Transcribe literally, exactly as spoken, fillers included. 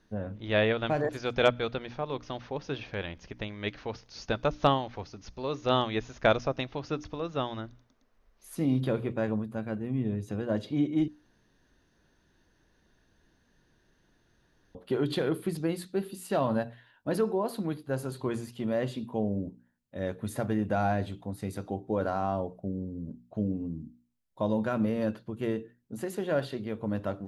É. E aí eu lembro que o Parece. fisioterapeuta me falou que são forças diferentes, que tem meio que força de sustentação, força de explosão, e esses caras só têm força de explosão, né? Sim, que é o que pega muito na academia, isso é verdade. E, e- porque eu tinha, eu fiz bem superficial, né? Mas eu gosto muito dessas coisas que mexem com, é, com estabilidade, consciência corporal, com, com, com alongamento, porque não sei se eu já cheguei a comentar com